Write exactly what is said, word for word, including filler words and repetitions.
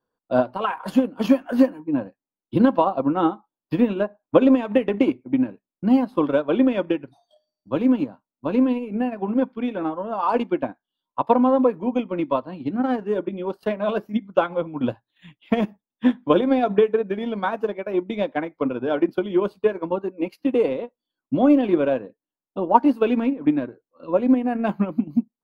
தலா அஸ்வின் அஸ்வின் அஸ்வின் அப்படின்னாரு. என்னப்பா அப்படின்னா திடீர்னு இல்ல வலிமை அப்டேட் எப்படி அப்படின்னாரு. என்னையா சொல்ற வலிமை அப்டேட்? வலிமையா? வலிமை என்ன எனக்கு ஒண்ணுமே புரியல. நான் ரொம்ப ஆடி போயிட்டேன். அப்புறமா தான் போய் கூகுள் பண்ணி பார்த்தேன். என்னடா இது அப்படின்னு யோசிச்சா என்னால சிரிப்பு தாங்கவே முடியல. வலிமை அப்டேட் திடீர்னு மேட்ச்ல கேட்டா எப்படிங்க கனெக்ட் பண்றது அப்படின்னு சொல்லி யோசிச்சுட்டே இருக்கும்போது நெக்ஸ்ட் டே மோயின் அலி வராரு. வாட் இஸ் வலிமை அப்படின்னாரு. வலிமைனா என்ன?